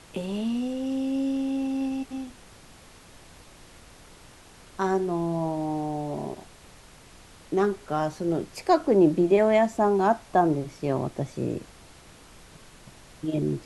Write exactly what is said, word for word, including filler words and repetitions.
えー、あのーなんかその近くにビデオ屋さんがあったんですよ、私。家の